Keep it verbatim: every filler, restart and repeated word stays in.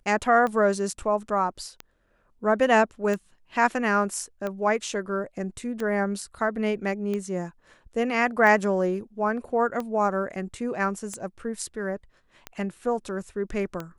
attar of roses, twelve drops. Rub it up with half an ounce of white sugar and two drachms carbonate magnesia. Then add gradually one quart of water and two ounces of proof spirit and filter through paper.